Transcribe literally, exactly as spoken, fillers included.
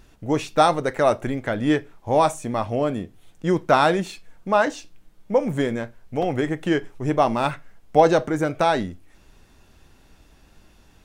gostava daquela trinca ali, Rossi, Marrone e o Tales, mas vamos ver, né? Vamos ver o que, que o Ribamar pode apresentar aí.